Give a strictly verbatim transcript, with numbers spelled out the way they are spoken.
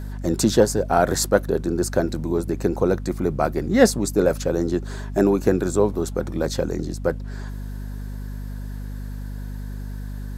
And teachers are respected in this country because they can collectively bargain. Yes, we still have challenges, and we can resolve those particular challenges. But